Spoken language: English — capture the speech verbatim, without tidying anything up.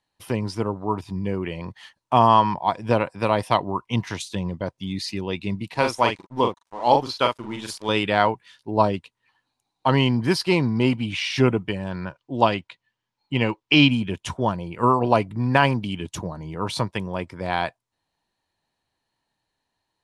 things that are worth noting um that that I thought were interesting about the U C L A game, because like look, for all the stuff that we just laid out, like I mean this game maybe should have been like, you know, eighty to twenty or like ninety to twenty or something like that.